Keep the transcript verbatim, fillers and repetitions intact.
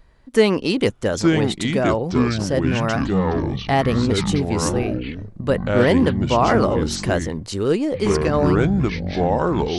Seeing Edith doesn't Seeing wish to Edith go, said Nora, go, adding said mischievously, Nora. but adding Brenda Barlow's cousin Julia is but going. Brenda Barlow